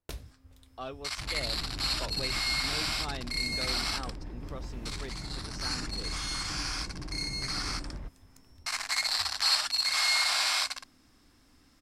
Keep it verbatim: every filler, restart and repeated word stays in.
I was scared, but wasted no time in going out and crossing the bridge to the sandpit.